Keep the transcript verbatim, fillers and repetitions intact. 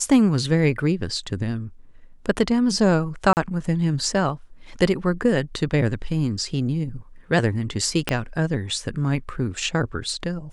This thing was very grievous to them, but the damoiseau thought within himself that it were good to bear the pains he knew, rather than to seek out others that might prove sharper still.